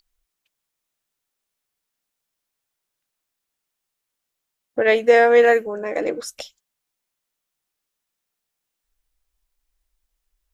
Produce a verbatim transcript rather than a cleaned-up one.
Por ahí debe haber alguna, le busque.